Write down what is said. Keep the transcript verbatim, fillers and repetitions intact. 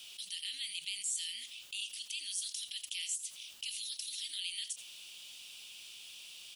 de Hamann et Benson et écoutez nos autres podcasts que vous retrouverez dans les notes.